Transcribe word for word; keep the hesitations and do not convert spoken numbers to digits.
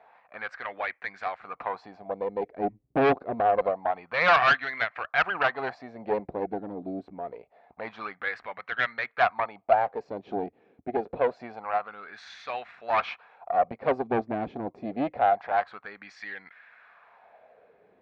and it's going to wipe things out for the postseason when they make a bulk amount of their money. They are arguing that for every regular season game played, they're going to lose money, Major League Baseball, but they're going to make that money back essentially because postseason revenue is so flush uh, because of those national T V contracts with A B C and